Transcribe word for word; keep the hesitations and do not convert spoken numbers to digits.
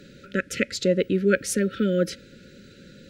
that texture that you've worked so hard